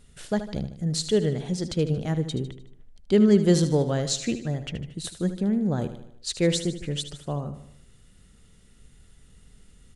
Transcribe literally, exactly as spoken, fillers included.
reflecting, and stood in a hesitating attitude, dimly visible by a street lantern whose flickering light scarcely pierced the fog.